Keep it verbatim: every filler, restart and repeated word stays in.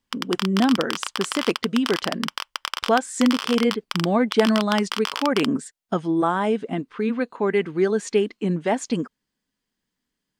with numbers specific to Beaverton, plus syndicated, more generalized recordings of live and pre-recorded real estate investing